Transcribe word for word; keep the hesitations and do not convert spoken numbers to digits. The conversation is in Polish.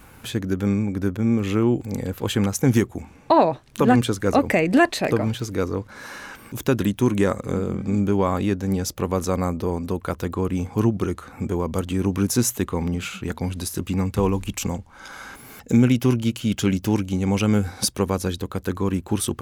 Gdybym, gdybym żył w osiemnastym wieku. O! To dla... bym się zgadzał. Okej, okay, dlaczego? To bym się zgadzał. Wtedy liturgia była jedynie sprowadzana do, do kategorii rubryk. Była bardziej rubrycystyką niż jakąś dyscypliną teologiczną. My liturgiki czy liturgii nie możemy sprowadzać do kategorii kursu